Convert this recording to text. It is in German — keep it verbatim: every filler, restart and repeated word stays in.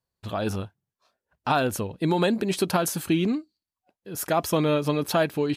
Reise. Also, im Moment bin ich total zufrieden. Es gab so eine, so eine Zeit, wo ich